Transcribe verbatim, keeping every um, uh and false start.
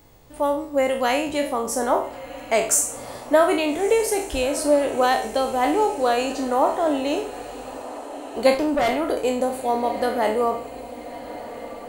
form where y is a function of x. Now we will introduce a case where y, the value of y is not only getting valued in the form of the value of